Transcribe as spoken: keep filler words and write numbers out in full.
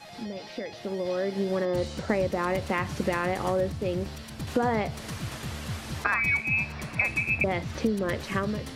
make sure it's the Lord. You want to pray about it, fast about it, all those things. But that's too much. How much